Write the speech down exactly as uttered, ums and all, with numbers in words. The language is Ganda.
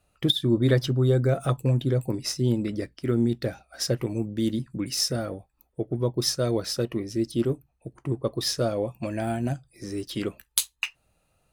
Tusuubira kibuyaga akuntira ku misinde gya kilomita asatu mu bbiri buli ssaawa okuva ku ssaawa ssatu ez'ekiro okutuuka ku ssaawa munaana ez'ekiro.